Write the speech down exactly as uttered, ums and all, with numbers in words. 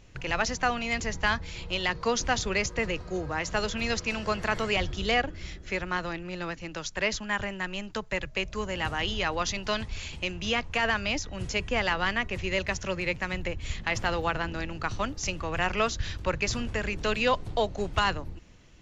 que la base estadounidense está en la costa sureste de Cuba. Estados Unidos tiene un contrato de alquiler firmado en mil novecientos tres, un arrendamiento perpetuo de la bahía. Washington envía cada mes un cheque a La Habana que Fidel Castro directamente ha estado guardando en un cajón sin cobrarlos porque es un territorio ocupado.